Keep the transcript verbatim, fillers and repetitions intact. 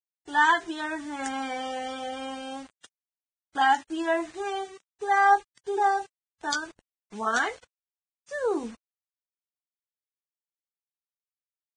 clap your hands, clap your hands, clap, clap, count one, two.